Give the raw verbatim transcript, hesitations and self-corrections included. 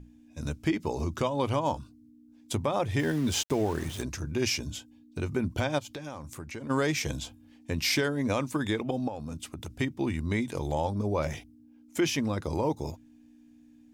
and the people who call it home. It's about hearing the stories and traditions that have been passed down for generations and sharing unforgettable moments with the people you meet along the way. Fishing like a local